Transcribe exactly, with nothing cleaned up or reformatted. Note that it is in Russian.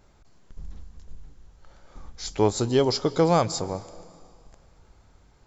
что за девушка казанцева